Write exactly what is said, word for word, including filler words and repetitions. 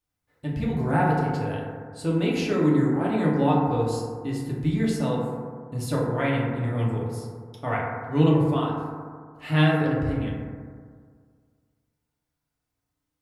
And people gravitate to that. So make sure when you're writing your blog posts is to be yourself and start writing in your own voice. All right, rule number five, have an opinion.